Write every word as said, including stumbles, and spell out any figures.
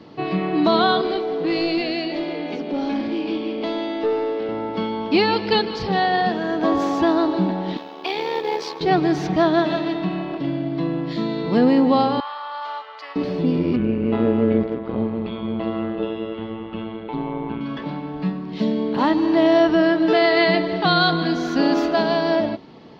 Molefi's body. You can tell the sun in its jealous sky when we walked in fields of gold. I never made promises that